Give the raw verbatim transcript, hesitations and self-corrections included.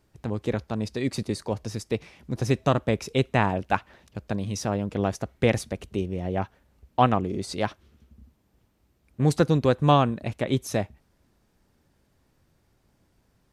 että voi kirjoittaa niistä yksityiskohtaisesti, mutta sitten tarpeeksi etäältä, jotta niihin saa jonkinlaista perspektiiviä ja analyysiä. Musta tuntuu, että mä oon ehkä itse